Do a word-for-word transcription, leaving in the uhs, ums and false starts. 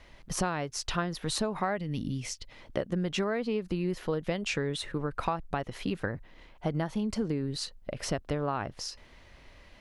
Besides, times were so hard in the East that the majority of the youthful adventurers who were caught by the fever had nothing to lose except their lives.